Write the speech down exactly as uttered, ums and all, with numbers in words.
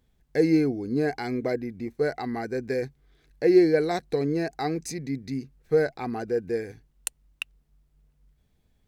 eye wònye aŋgbaɖiɖi ƒe amadede eye ʋe la tɔ nye aŋutiɖiɖi ƒe amadede.